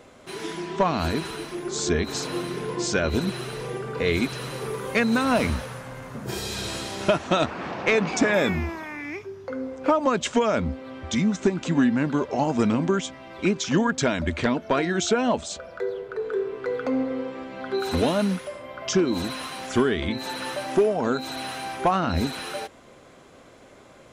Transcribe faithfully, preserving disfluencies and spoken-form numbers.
five, six, seven, eight, and nine. And ten. How much fun! Do you think you remember all the numbers? It's your time to count by yourselves. One, two, three, four, five,